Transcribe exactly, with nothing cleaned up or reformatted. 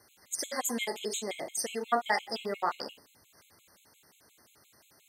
still has some medication in it, so you want that in your body.